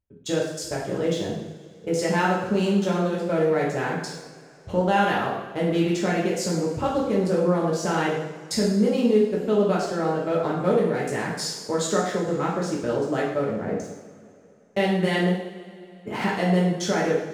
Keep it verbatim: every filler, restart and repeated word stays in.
just speculation, is to have a clean John Lewis Voting Rights Act, pull that out, and maybe try to get some Republicans over on the side to mini-nuke the filibuster on the vote on voting rights acts or structural democracy bills like voting rights, and then and then try to